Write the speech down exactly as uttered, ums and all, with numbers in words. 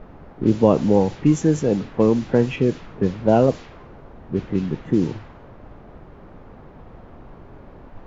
We bought more pieces and firm friendship developed between the two.